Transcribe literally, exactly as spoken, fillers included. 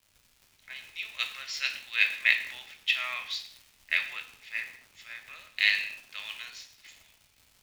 I knew a person who have met both Charles Edward Faber and Douglas Foo.